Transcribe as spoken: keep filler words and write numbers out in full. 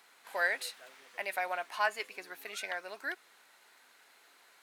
and if I want to pause it because we're finishing our little group,